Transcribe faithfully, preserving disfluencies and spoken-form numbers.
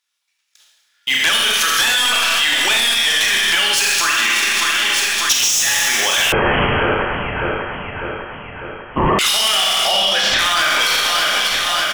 You build it for them, you win, and then it builds it for you. Exactly what happened.